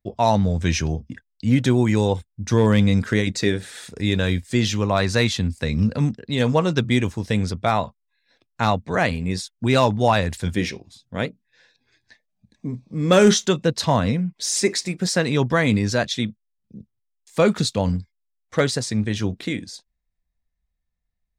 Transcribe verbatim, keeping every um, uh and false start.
are more visual. You do all your drawing and creative, you know, visualization thing. And, you know, one of the beautiful things about our brain is we are wired for visuals, right? Most of the time, sixty percent of your brain is actually focused on processing visual cues.